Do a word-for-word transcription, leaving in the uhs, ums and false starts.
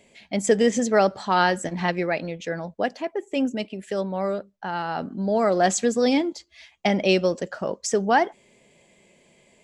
And so this is where I'll pause and have you write in your journal, what type of things make you feel more, uh, more or less resilient and able to cope? So what